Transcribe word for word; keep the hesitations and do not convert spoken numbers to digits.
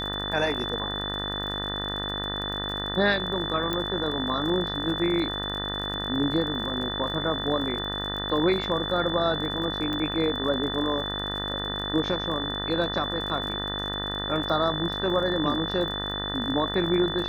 ফেলাই যেতে পারে। হ্যাঁ একদম, কারণ হচ্ছে দেখো মানুষ যদি নিজের মানে কথাটা বলে তবেই সরকার বা যে কোনো সিন্ডিকেট বা যে কোনো প্রশাসন এরা চাপে থাকে, কারণ তারা বুঝতে পারে যে মানুষের মতের বিরুদ্ধে